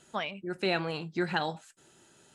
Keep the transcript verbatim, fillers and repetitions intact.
your family, your health.